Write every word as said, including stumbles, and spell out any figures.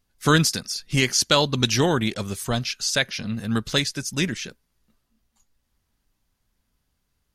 For instance, he expelled the majority of the French section and replaced its leadership.